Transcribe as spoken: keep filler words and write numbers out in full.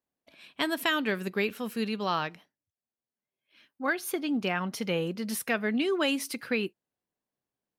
and the founder of the Grateful Foodie blog. We're sitting down today to discover new ways to create